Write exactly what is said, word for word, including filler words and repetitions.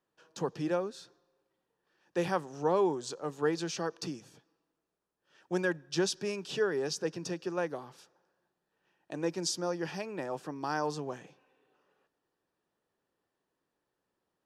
torpedoes. They have rows of razor-sharp teeth. When they're just being curious, they can take your leg off. And they can smell your hangnail from miles away.